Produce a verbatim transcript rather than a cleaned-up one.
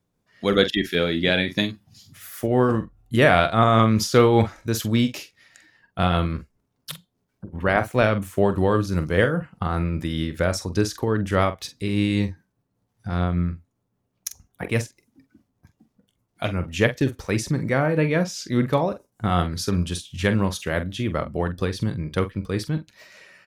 What about you, Phil? You got anything? For yeah, um, so this week, um, Wrathlab Four Dwarves and a Bear on the Vassal Discord dropped a, um, I guess, an objective placement guide, I guess you would call it. Um, some just general strategy about board placement and token placement.